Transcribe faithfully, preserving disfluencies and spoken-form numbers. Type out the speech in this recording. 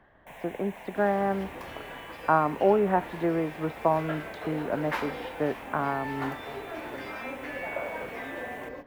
with Instagram. Um, all you have to do is respond to a message that um,